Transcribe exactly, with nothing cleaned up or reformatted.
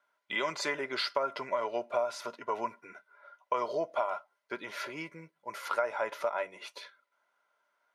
Die unzählige Spaltung Europas wird überwunden. Europa wird in Frieden und Freiheit vereinigt.